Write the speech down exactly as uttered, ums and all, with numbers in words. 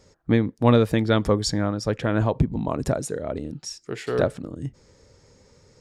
I mean, one of the things I'm focusing on is like trying to help people monetize their audience. For sure. Definitely.